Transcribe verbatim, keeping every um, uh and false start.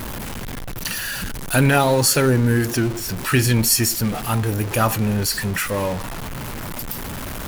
And now also remove the, the prison system under the governor's control.